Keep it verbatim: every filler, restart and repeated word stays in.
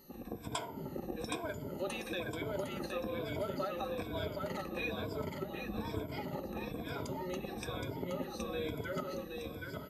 We went, what do you think? We went, what do you think? We went five thousand, like five thousand. Hey, that's okay. Medium size, medium size. They're not, they're not.